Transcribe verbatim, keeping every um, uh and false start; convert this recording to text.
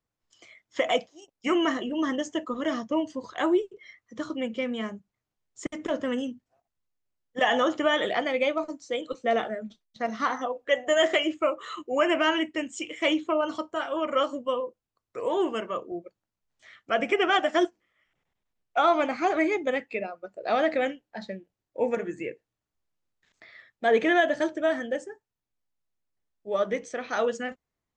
فاكيد يوم ما يوم ما هندسه القاهره هتنفخ قوي، هتاخد من كام يعني؟ ستة وتمانين. لا انا قلت بقى انا اللي جايبه واحد وتسعين، قلت لا لا انا مش هلحقها، وبجد انا خايفه، وانا بعمل التنسيق خايفه، وانا حاطه اول رغبه. اوفر بقى اوفر. بعد كده بقى دخلت. اه ما انا ح... ما هي البنات كده عامه، او انا كمان عشان اوفر بزياده. بعد كده بقى دخلت بقى هندسه، وقضيت صراحه اول سنه